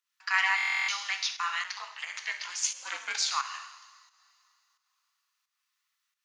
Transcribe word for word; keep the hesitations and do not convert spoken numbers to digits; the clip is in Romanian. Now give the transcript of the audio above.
care are un echipament complet pentru o singură persoană.